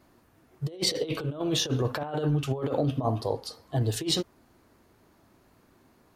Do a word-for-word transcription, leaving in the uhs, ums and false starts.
Deze economische blokkade moet worden ontmanteld en de visum